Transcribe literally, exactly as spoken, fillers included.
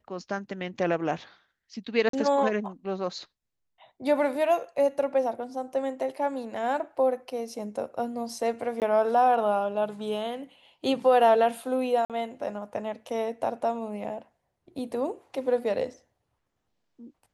constantemente al hablar? Si tuvieras que no, escoger en los dos. Yo prefiero eh, tropezar constantemente al caminar porque siento, oh, no sé, prefiero la verdad hablar bien y poder hablar fluidamente, no tener que tartamudear. ¿Y tú? ¿Qué prefieres?